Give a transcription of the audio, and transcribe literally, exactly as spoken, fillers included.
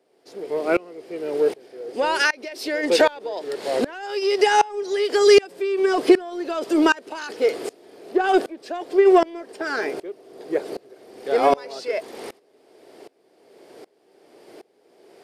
Well, I don't have a female working today. So well, I guess you're in like trouble. No, you don't. Legally, a female can only go through my pockets. Yo, if you choke me one more time. Yep. Yeah. yeah. Give me I'll, my I'll shit.